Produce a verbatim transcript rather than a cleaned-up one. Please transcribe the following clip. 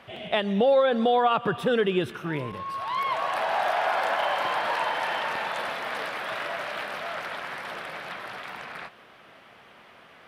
and more and more opportunity is created.